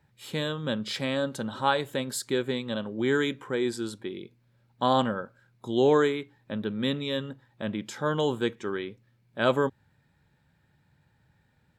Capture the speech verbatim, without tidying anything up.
Hymn and chant and high thanksgiving and unwearied praises be, honor, glory, and dominion, and eternal victory, ever.